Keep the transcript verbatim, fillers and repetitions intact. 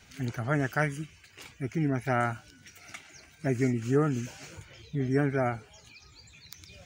na nikafanya kazi, lakini masaa ya jioni jioni nilianza